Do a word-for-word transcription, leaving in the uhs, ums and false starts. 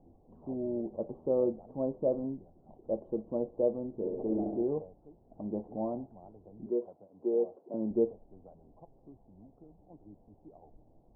to episode twenty-seven, episode twenty-seven to thirty-two. I'm disc one. Disc, disc, I mean disc